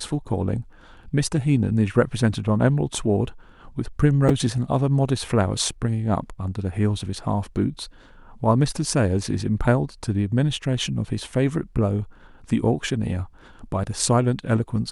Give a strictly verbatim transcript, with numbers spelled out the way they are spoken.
successful calling, Mister Heenan is represented on emerald sward, with primroses and other modest flowers springing up under the heels of his half-boots, while Mister Sayers is impelled to the administration of his favourite blow, the auctioneer, by the silent eloquence